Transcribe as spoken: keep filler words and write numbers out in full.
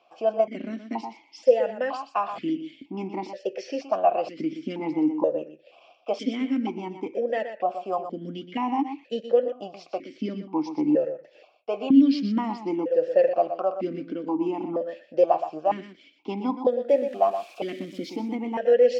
de terrazas sea más ágil mientras existan las restricciones del COVID, que se haga mediante una actuación comunicada y con inspección posterior. Pedimos más de lo que oferta el propio microgobierno de la ciudad, que no contempla que la concesión de veladores